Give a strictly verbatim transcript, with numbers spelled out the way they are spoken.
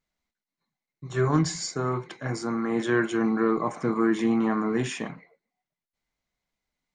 Jones served as a major general of the Virginia militia.